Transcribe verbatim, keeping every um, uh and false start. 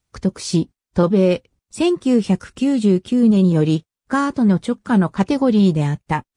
得し、渡米、せんきゅうひゃくきゅうじゅうきゅうねんより、カートの直下のカテゴリーであった